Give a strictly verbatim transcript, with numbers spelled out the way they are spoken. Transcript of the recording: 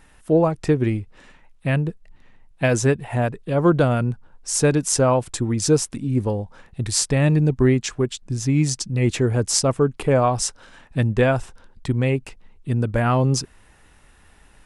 full activity, and as it had ever done, set itself to resist the evil and to stand in the breach which diseased nature had suffered chaos and death to make in the bounds